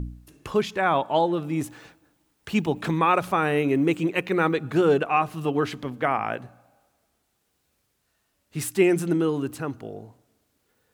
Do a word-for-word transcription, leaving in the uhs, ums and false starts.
pushed out all of these people commodifying and making economic good off of the worship of God. He stands in the middle of the temple